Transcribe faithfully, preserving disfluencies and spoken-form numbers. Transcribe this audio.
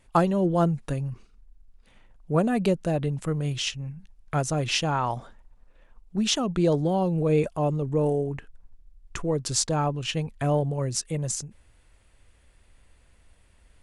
I know one thing. When I get that information, as I shall, we shall be a long way on the road towards establishing Elmore's innocence.